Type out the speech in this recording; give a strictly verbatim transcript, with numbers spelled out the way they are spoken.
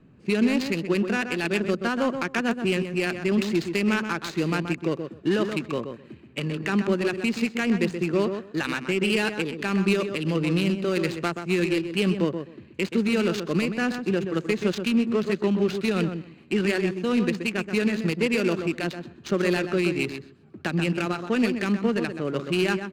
se encuentra el haber dotado a cada ciencia de un sistema axiomático, lógico. En el campo de la física investigó la materia, el cambio, el movimiento, el espacio y el tiempo. Estudió los cometas y los procesos químicos de combustión y realizó investigaciones meteorológicas sobre el arco iris. También trabajó en el campo de la zoología